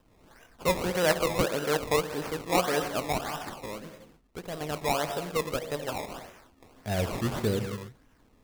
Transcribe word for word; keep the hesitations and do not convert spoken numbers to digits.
This indirectly put into close Lucius lovers a more active becoming a bothersome, vindictive Walrus. As he should.